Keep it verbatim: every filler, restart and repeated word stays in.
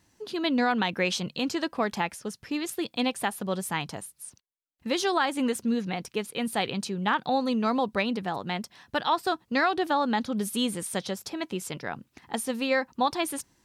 Human neuron migration into the cortex was previously inaccessible to scientists. Visualizing this movement gives insight into not only normal brain development, but also neurodevelopmental diseases such as Timothy syndrome, a severe multisystem